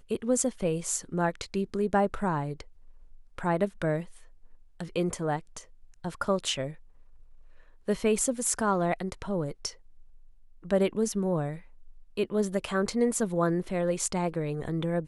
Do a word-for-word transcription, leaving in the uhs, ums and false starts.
It was a face marked deeply by pride, pride of birth, of intellect, of culture, the face of a scholar and poet. But it was more. It was the countenance of one fairly staggering under a